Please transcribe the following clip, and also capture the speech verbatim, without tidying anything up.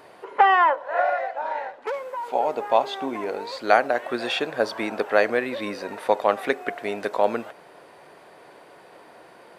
For the past two years, land acquisition has been the primary reason for conflict between the common